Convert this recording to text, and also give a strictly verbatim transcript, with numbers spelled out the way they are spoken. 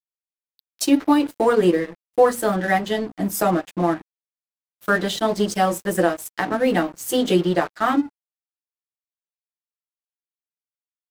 two point four liter four-cylinder engine, and so much more. For additional details, visit us at Merino C J D dot com